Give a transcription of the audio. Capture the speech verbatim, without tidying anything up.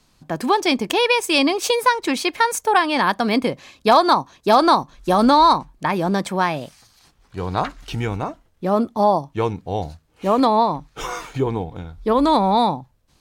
두 번째 힌트. 케이비에스 예능 신상 출시 편스토랑에 나왔던 멘트. 연어, 연어, 연어. 나 연어 좋아해. 연아? 김연아? 연어. 연어. 연어. 연어. 예. 연어.